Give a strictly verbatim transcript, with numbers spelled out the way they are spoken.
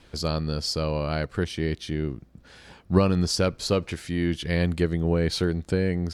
on this, so I appreciate you running the sub subterfuge and giving away certain things.